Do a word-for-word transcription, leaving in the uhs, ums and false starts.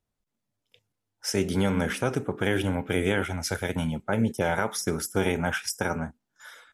Соединенные Штаты по-прежнему привержены сохранению памяти о рабстве в истории нашей страны.